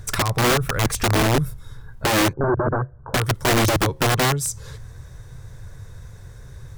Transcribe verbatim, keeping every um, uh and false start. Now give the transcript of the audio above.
It's Cobbler for Extra Move. Uh, corporate players or boat builders.